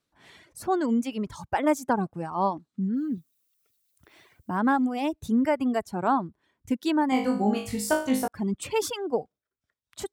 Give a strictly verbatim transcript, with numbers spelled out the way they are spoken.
손 움직임이 더 빨라지더라고요. 음. 마마무의 딩가딩가처럼 듣기만 해도 몸이 들썩들썩하는 최신곡